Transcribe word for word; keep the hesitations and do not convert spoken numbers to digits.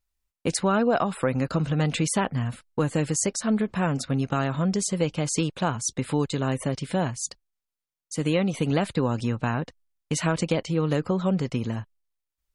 It's why we're offering a complimentary sat-nav worth over six hundred pounds when you buy a Honda Civic S E Plus before July thirty-first. So the only thing left to argue about is how to get to your local Honda dealer.